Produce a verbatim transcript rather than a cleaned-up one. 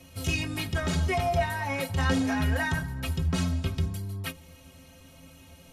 Kimi to出会えたから